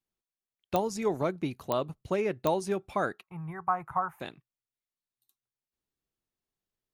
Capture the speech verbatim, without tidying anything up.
Dalziel Rugby Club play at Dalziel Park in nearby Carfin.